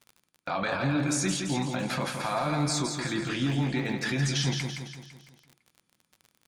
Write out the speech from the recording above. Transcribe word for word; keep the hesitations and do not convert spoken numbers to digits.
Dabei handelt es sich um ein Verfahren zur Kalibrierung der intrinsischen